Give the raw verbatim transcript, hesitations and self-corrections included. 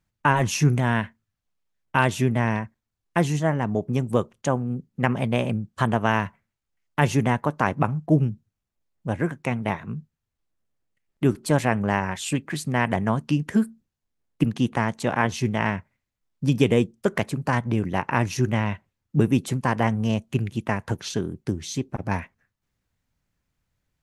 Arjuna. Arjuna. Arjuna là một nhân vật trong năm anh em Pandava. Arjuna có tài bắn cung và rất là can đảm. Được cho rằng là Sri Krishna đã nói kiến thức Kinh Gita cho Arjuna. Nhưng giờ đây tất cả chúng ta đều là Arjuna bởi vì chúng ta đang nghe Kinh Gita thật sự từ Shiv Baba.